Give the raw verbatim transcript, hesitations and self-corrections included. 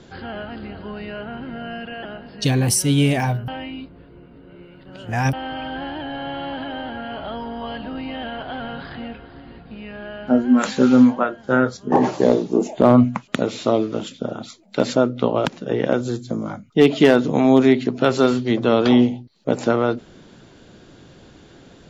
جلسه اول از مسجد مقدس یکی از دوستان ارسال داشته است. تصدقات ای عزیز من، یکی از اموری که پس از بیداری و توجه